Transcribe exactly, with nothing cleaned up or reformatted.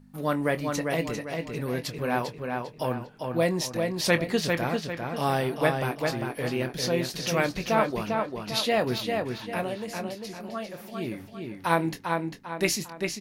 one ready one to ready edit, to edit in order to put out put out on on Wednesday. Wednesday. So because of, so because that, of that, I went I back went to back early episodes to try and pick out one, one to share with share with you, and I listened to quite a few. And and this is this is.